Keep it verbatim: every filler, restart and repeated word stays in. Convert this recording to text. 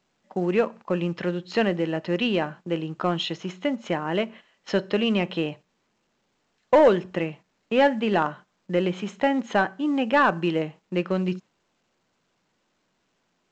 Mercurio, con l'introduzione della teoria dell'inconscio esistenziale, sottolinea che oltre e al di là dell'esistenza innegabile dei condizioni